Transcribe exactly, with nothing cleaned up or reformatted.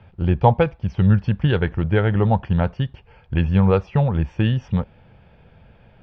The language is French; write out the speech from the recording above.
Les tempêtes qui se multiplient avec le dérèglement climatique, les inondations, les séismes